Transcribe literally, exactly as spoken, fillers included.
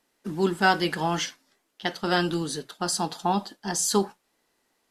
Boulevard des Granges, quatre-vingt-douze, trois cent trente à Sceaux